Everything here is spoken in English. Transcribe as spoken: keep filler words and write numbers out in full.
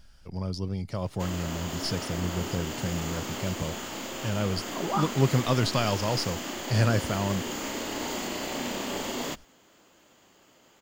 When I was living in California in ninety-six, I moved up there to train in Reiki Kempo, and I was oh, wow. l- looking at other styles also, and I found